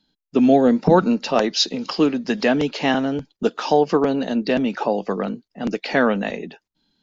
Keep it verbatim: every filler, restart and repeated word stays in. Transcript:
The more important types included the demi-cannon, the culverin and demi-culverin, and the carronade.